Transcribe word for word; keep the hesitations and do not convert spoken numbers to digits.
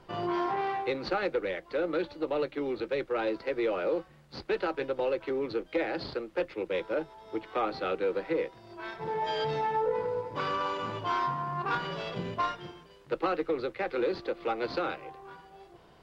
Inside the reactor, most of the molecules of vaporized heavy oil split up into molecules of gas and petrol vapor, which pass out overhead. The particles of catalyst are flung aside.